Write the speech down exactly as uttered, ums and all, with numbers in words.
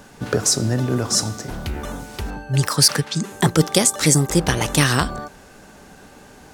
personnel de leur santé. Microscopie, un podcast présenté par la CARA,